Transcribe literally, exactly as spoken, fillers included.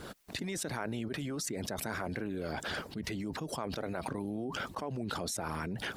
ที่นี่สถานีวิทยุเสียงจากทหารเรือวิทยุเพื่อความตระหนักรู้ข้อมูลข่าวสาร